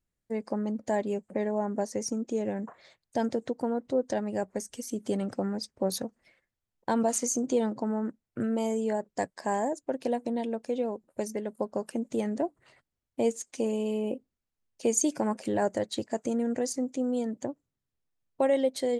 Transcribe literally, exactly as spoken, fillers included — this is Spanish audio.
de comentario, pero ambas se sintieron, tanto tú como tu otra amiga, pues que sí tienen como esposo, ambas se sintieron como medio atacadas, porque al final lo que yo, pues de lo poco que entiendo, es que, que sí, como que la otra chica tiene un resentimiento por el hecho de